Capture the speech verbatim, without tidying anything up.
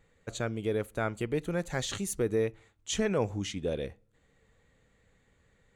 بچم میگرفتم که بتونه تشخیص بده چه نوع هوشی داره.